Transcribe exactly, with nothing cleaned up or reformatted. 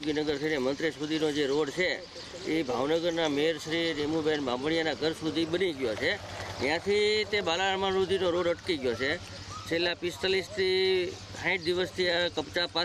નગર થઈને મંત્રી સુધીનો જે રોડ છે એ ભાવનગરના મેયર શ્રી રેમુબેન બામણિયાના ઘર સુધી બની ગયો છે. ત્યાંથી તે બાલારામા સુધીનો રોડ અટકી ગયો છે. છેલ્લા પિસ્તાલીસથી સાઠ દિવસથી આ કપચા